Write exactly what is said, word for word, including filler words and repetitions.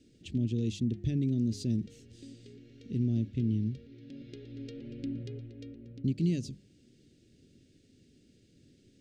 modulation depending on the synth, in my opinion. You can hear it's